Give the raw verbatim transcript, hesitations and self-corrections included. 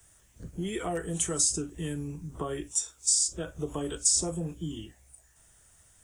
We are interested in byte, the byte at seven E.